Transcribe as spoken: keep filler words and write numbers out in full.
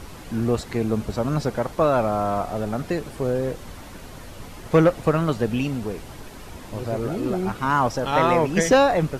Los que lo empezaron a sacar para adelante fue, fue lo, fueron los de Blim, güey. O sea, la, la, ajá, o sea, ah, Televisa okay. empezó